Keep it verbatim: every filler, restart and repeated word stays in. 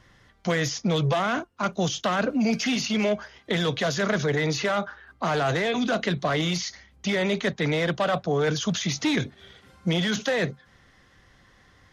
pues nos va a costar muchísimo en lo que hace referencia a la deuda que el país tiene que tener para poder subsistir. Mire usted,